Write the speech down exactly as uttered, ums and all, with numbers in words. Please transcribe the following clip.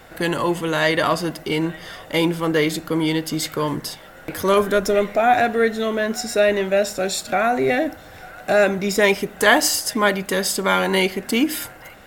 kunnen overlijden als het in een van deze communities komt. Ik geloof dat er een paar Aboriginal mensen zijn in West-Australië. Um, die zijn getest, maar die testen waren negatief.